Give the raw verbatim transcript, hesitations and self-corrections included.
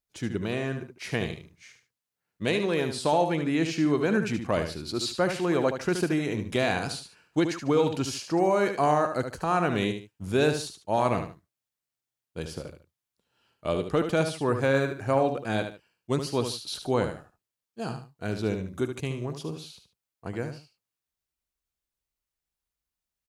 to demand change, mainly in solving the issue of energy prices, especially electricity and gas, which will destroy our economy this autumn, they said. Uh, the protests were head, held at Wenceslas Square. Yeah, as in Good King Wenceslas, I guess.